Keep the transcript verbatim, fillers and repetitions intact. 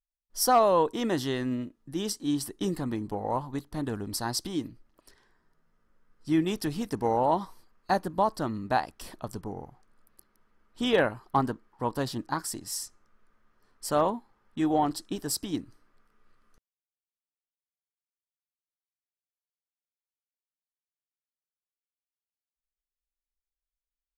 So imagine this is the incoming ball with pendulum-sized spin. You need to hit the ball at the bottom back of the ball, here on the rotation axis. So you want it to spin.